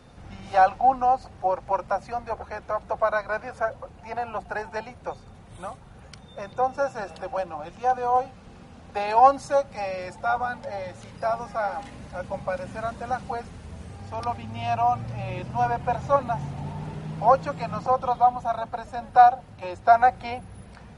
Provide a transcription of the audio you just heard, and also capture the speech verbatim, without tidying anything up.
y algunos por portación de objeto apto para agredir tienen los tres delitos, ¿no? Entonces, este, bueno, el día de hoy, de once que estaban eh, citados a, a comparecer ante la juez, solo vinieron eh, nueve personas, ocho que nosotros vamos a representar, que están aquí,